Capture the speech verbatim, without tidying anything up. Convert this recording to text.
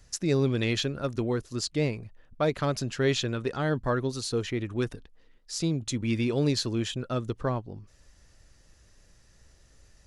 It's the elimination of the worthless gangue by concentration of the iron particles associated with it seemed to be the only solution of the problem.